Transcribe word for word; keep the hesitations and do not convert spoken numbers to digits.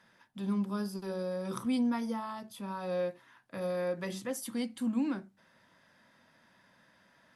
de nombreuses euh, ruines mayas. Tu as, euh, euh, bah, je sais pas si tu connais Tulum.